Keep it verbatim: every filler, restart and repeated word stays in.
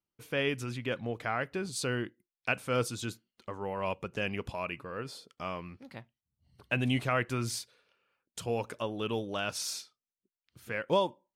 fades as you get more characters. So at first it's just Aurora, but then your party grows. Um, okay. And the new characters talk a little less fair. Well,